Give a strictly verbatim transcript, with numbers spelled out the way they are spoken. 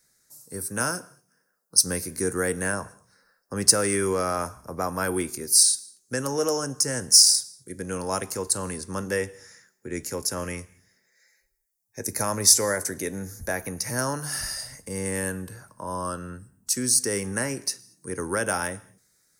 If not, let's make it good right now. Let me tell you uh, about my week. It's been a little intense. We've been doing a lot of Kill Tonys. Monday, we did Kill Tony at the Comedy Store after getting back in town. And on Tuesday night, we had a red eye.